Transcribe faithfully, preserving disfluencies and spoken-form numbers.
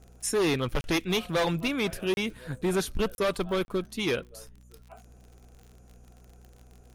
zehn und versteht nicht, warum Dimitri diese Spritsorte boykottiert.